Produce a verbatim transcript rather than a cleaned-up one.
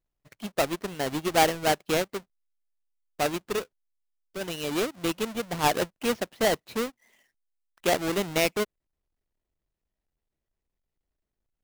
की पवित्र नदी के बारे में बात किया है, तो पवित्र तो नहीं है ये, लेकिन ये भारत के सबसे अच्छे क्या बोले नेटवर्क